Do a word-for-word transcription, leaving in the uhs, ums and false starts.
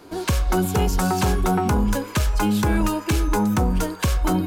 我猜想象的某人，其实我并不否认，我